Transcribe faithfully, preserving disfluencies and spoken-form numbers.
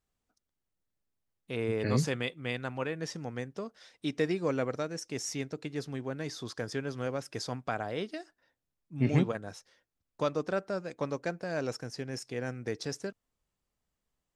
Eh, no Ok. sé, me, me enamoré en ese momento y te digo, la verdad es que siento que ella es muy buena y sus canciones nuevas que son para ella, muy Ujú. buenas. Cuando trata de, cuando canta las canciones que eran de Chester,